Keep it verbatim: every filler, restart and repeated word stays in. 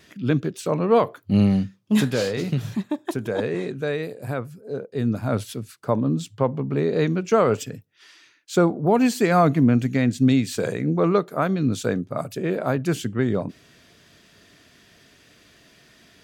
limpets on a rock. Mm. Today, today they have uh, in the House of Commons probably a majority. So what is the argument against me saying, well, look, I'm in the same party, I disagree on